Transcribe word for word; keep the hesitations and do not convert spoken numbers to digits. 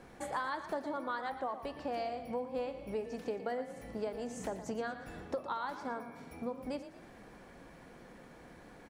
आज का जो हमारा टॉपिक है वो है वेजिटेबल्स यानी सब्जियां। तो आज हम मुख्तलिफ